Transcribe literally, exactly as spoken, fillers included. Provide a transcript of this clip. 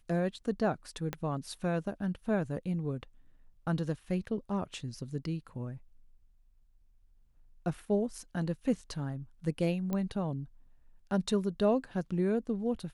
urged the ducks to advance further and further inward, under the fatal arches of the decoy. A fourth and a fifth time the game went on, until the dog had lured the water